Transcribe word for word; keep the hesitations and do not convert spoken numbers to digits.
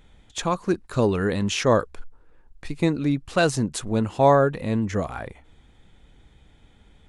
chocolate color and sharp, piquantly pleasant when hard and dry.